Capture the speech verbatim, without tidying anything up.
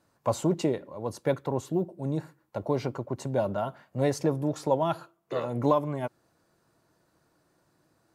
По сути, вот спектр услуг у них такой же, как у тебя, да? Но если в двух словах, главные